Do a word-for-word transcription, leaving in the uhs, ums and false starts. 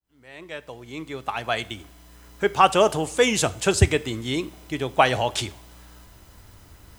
名嘅導演叫大衛連，佢拍咗一套非常出色嘅電影，叫做《桂河橋》。